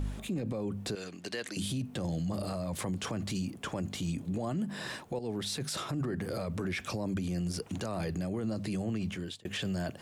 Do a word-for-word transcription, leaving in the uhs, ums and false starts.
Talking about uh, the deadly heat dome uh, from twenty twenty-one, well over six hundred uh, British Columbians died. Now, we're not the only jurisdiction that